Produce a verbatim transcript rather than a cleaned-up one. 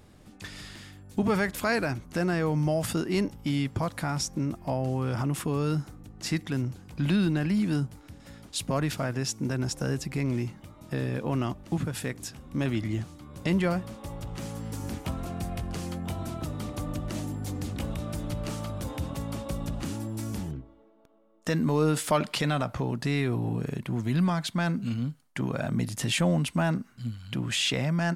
Uperfekt fredag, den er jo morfet ind i podcasten og har nu fået titlen Lyden af livet. Spotify-listen, den er stadig tilgængelig øh, under Uperfekt med vilje. Enjoy! Den måde folk kender dig på, det er jo, du er vildmarksmand, mm-hmm. du er meditationsmand, mm-hmm. du er shaman,